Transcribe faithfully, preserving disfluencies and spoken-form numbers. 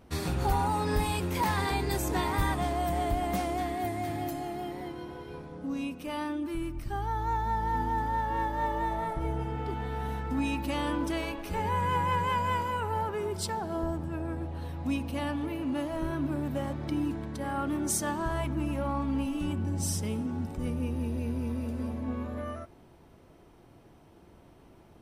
Only kindness matters. We can be kind. We can take care of each other. We can remember that deep down inside we all need the same thing.